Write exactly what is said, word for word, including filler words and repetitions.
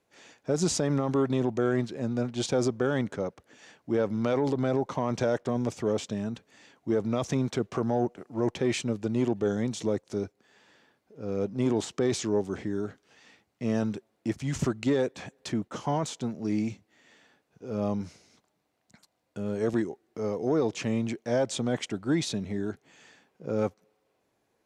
Has the same number of needle bearings, and then it just has a bearing cup. We have metal-to-metal contact on the thrust end. We have nothing to promote rotation of the needle bearings like the uh, needle spacer over here. And if you forget to constantly, um, uh, every uh, oil change, add some extra grease in here, uh,